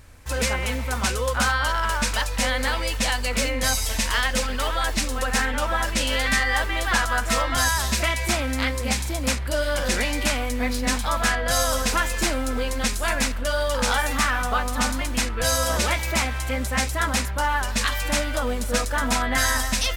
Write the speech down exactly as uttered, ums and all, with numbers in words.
Coming from all over, bacana we can't get enough. I don't know about you, but I know about me, and I love me Baba so much. Getting and getting it good, drinking, pressure overload, costume, we not wearing clothes, all how, bottom in the road, wet fat inside someone's bar. After we go in, so come on now.